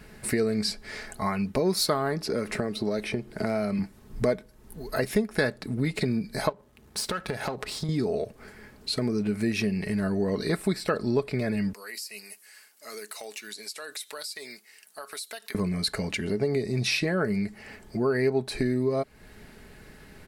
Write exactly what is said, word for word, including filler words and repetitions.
feelings on both sides of Trump's election. Um, but I think that we can help start to help heal some of the division in our world if we start looking at embracing other cultures and start expressing our perspective on those cultures. I think in sharing, we're able to uh,